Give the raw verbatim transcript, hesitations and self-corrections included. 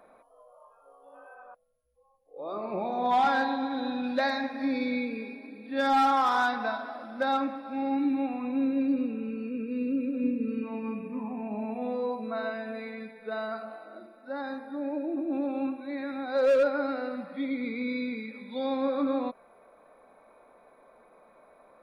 وهو الذي جعل لكم النجوم لتهتدوا بها في ظلمات